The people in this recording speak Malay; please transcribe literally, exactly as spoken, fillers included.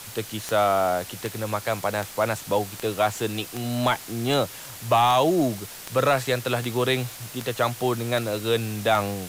kita kisah kita kena makan panas-panas, baru kita rasa nikmatnya bau beras yang telah digoreng kita campur dengan rendang